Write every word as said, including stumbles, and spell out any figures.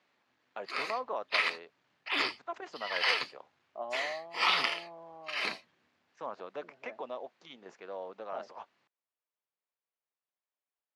あれドナウ川ってあれブダペスト流れてるんですよ。ああ。そうなんですよ。だ結構な大きいんですけど、だから、はい、あ